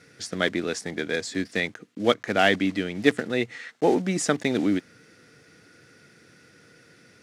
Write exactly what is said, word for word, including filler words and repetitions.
that might be listening to this who think, what could I be doing differently? What would be something that we would